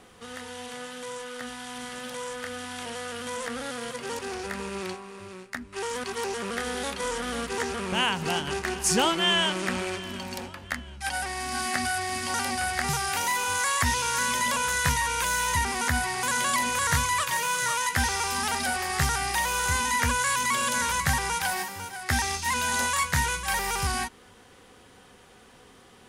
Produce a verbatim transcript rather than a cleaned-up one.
جانم